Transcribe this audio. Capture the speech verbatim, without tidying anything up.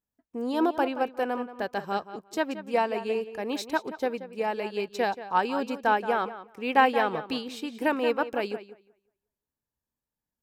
नियमपरिवर्तनं ततः उच्चविद्यालये कनिष्ठ उच्चविद्यालये च आयोजितायां क्रीडायामपि शीघ्रमेव प्रयुक्तम्।